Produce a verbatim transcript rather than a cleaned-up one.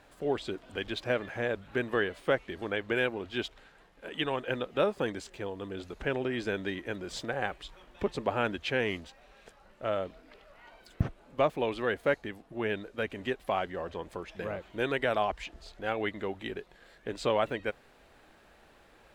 force it. They just haven't had been very effective when they've been able to just, you know, and, and the other thing that's killing them is the penalties and the and the snaps puts them behind the chains. Uh, Buffalo is very effective when they can get five yards on first down. Right. Then they got options. Now we can go get it. And so I think that